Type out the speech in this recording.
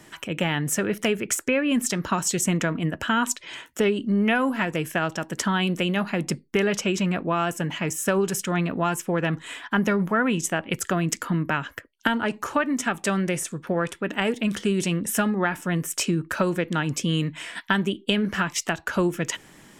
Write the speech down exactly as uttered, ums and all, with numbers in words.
again. So if they've experienced imposter syndrome in the past, they know how they felt at the time, they know how debilitating it was and how soul destroying it was for them, and they're worried that it's going to come back. And I couldn't have done this report without including some reference to COVID nineteen and the impact that COVID